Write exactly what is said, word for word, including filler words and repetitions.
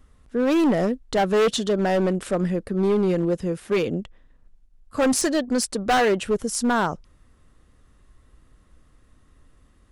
Verena, diverted a moment from her communion with her friend, considered Mister Burrage with a smile.